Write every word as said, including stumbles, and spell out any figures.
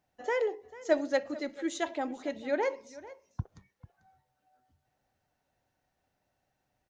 Ça vous a coûté plus cher qu'un bouquet de violettes?